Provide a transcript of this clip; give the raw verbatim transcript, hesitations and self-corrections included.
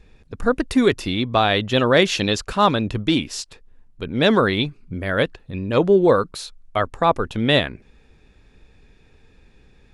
The perpetuity by generation is common to beasts, but memory, merit, and noble works are proper to men.